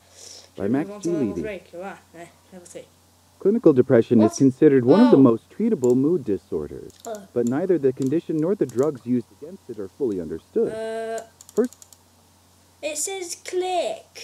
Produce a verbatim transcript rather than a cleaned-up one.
by Max G. Levy. Clinical depression what? is considered one oh. of the most treatable mood disorders, uh. but neither the condition nor the drugs used against it are fully understood. Uh, First, it says click.